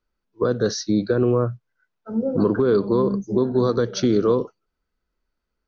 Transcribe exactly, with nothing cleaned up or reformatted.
badasiganwa mu rwego rwo guha agaciro